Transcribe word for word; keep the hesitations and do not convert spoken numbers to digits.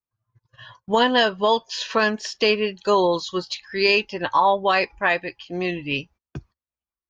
One of Volksfront's stated goals was to create an all-white private community.